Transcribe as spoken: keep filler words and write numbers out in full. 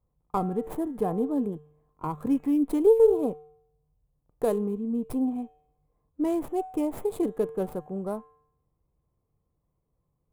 امرتسر جانے والی آخری ٹرین چلی گئی ہے۔ کل میری میٹنگ ہے، میں اس میں کیسے شرکت کر سکوں گا؟